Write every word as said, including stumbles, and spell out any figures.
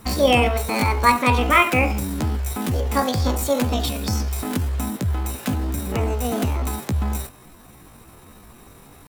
Here with the Blackmagic marker, you probably can't see the pictures.